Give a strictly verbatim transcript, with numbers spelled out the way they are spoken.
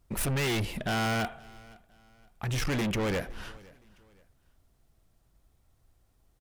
For me, uh, I just really enjoyed it.